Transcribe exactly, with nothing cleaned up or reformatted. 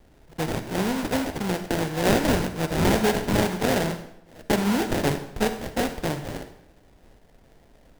The same instruments are learning with all this hard work, the music keeps circling.